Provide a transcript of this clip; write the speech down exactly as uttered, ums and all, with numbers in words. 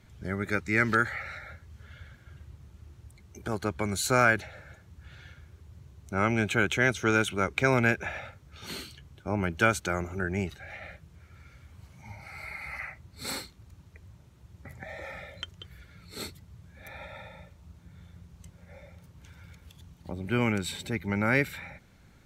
There we got the ember built up on the side. Now I'm going to try to transfer this without killing it to all my dust down underneath. All I'm doing is taking my knife,